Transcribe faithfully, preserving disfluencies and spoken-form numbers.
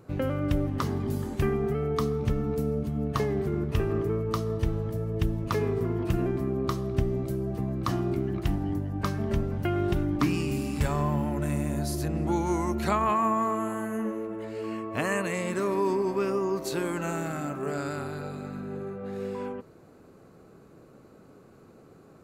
Be honest and work hard, and it all will turn out right.